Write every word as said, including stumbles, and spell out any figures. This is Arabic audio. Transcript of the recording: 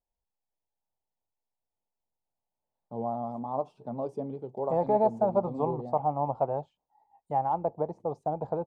هو ما اعرفش كان ناقص يعمل ايه في الكوره هي عشان كده كده ياخد السنه اللي فاتت البالون ظلم دور يعني. بصراحه ان هو ما خدهاش. يعني عندك باريس لو السنه دي خدتها